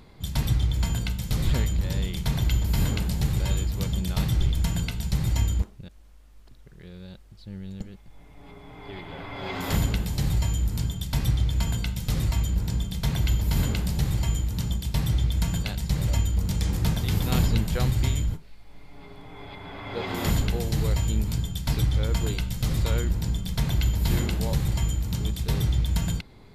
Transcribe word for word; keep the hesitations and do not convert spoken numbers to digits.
Okay. That is working nicely. No. Get rid of that. Zoom in a bit. Here we go. That's better. It's nice and jumpy. Levels all working superbly. So, do what with the